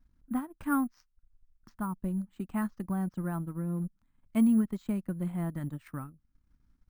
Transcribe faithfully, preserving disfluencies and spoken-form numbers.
That accounts—" Stopping, she cast a glance around the room, ending with a shake of the head and a shrug.